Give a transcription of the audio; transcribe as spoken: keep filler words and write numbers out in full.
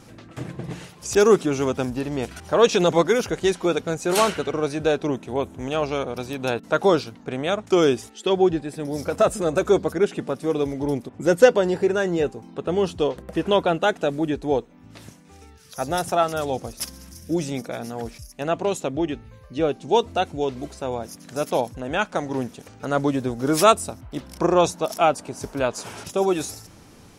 Все руки уже в этом дерьме. Короче, на покрышках есть какой-то консервант, который разъедает руки. Вот, у меня уже разъедает. Такой же пример. То есть, что будет, если мы будем кататься на такой покрышке по твердому грунту? Зацепа ни хрена нету, потому что пятно контакта будет вот. Одна сраная лопасть. Узенькая она очень. И она просто будет делать вот так вот, буксовать. Зато на мягком грунте она будет вгрызаться и просто адски цепляться. Что будет с